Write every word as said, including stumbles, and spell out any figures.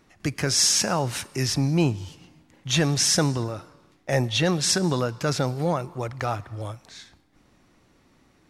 because self is me, Jim Cymbala, and Jim Cymbala doesn't want what God wants.